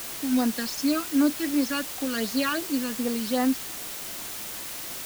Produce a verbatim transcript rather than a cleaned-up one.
documentació no té visat col·legial i de diligència.